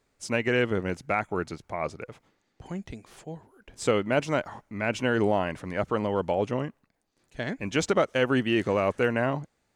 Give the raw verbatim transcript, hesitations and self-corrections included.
it's negative. If it's backwards, it's positive. Pointing forward. So imagine that imaginary line from the upper and lower ball joint. Okay. And just about every vehicle out there now